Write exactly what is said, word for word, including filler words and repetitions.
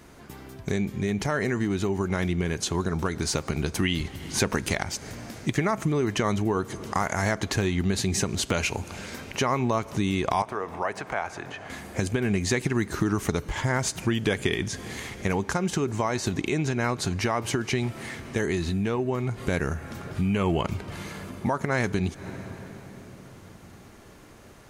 And the entire interview is over ninety minutes, so we're going to break this up into three separate casts. If you're not familiar with John's work, I, I have to tell you, you're missing something special. John Luck, the author of Rites of Passage, has been an executive recruiter for the past three decades, and when it comes to advice of the ins and outs of job searching, there is no one better. No one. Mark and I have been